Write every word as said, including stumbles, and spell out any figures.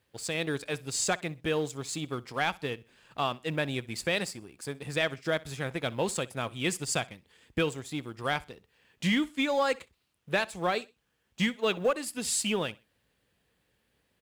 Sanders as the second Bills receiver drafted um, in many of these fantasy leagues. And his average draft position, I think on most sites now, he is the second Bills receiver drafted. Do you feel like that's right? Do you like what is the ceiling